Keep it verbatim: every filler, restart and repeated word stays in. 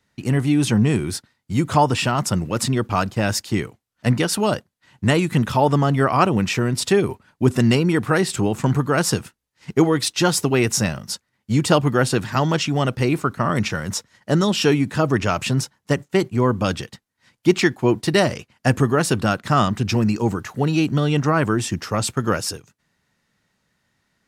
Interviews or news, you call the shots on what's in your podcast queue. And guess what? Now you can call them on your auto insurance too, with the Name Your Price tool from Progressive. It works just the way it sounds. You tell Progressive how much you want to pay for car insurance, and they'll show you coverage options that fit your budget. Get your quote today at Progressive dot com to join the over twenty-eight million drivers who trust Progressive.